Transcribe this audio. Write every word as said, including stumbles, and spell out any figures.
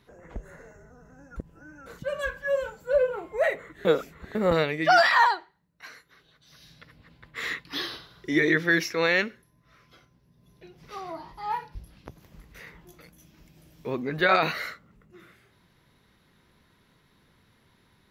You got your first win? Well, good job.